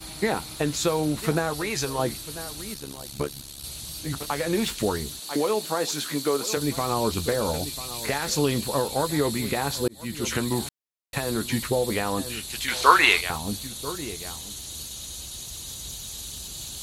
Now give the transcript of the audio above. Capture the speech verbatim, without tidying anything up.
Yeah, and so for that reason, like, for that reason, like, but I got news for you. Oil prices can go to seventy-five dollars a barrel. Gasoline, or R V O B gasoline futures can move ten or two twelve a gallon to two thirty a gallon.